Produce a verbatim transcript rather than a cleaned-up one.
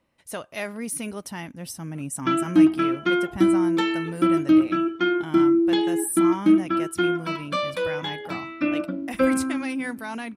So every single time, there's so many songs. I'm like you. It depends on the mood and the day. Um, but the song that gets me moving is Brown Eyed Girl. Like every time I hear Brown Eyed